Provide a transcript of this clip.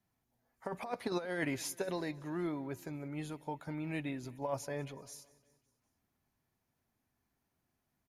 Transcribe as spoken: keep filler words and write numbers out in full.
Her popularity steadily grew within the musical communities of Los Angeles.